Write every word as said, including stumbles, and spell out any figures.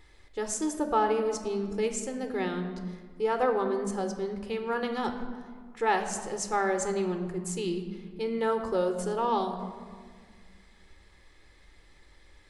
Just as the body was being placed in the ground, the other woman's husband came running up, dressed, as far as anyone could see, in no clothes at all.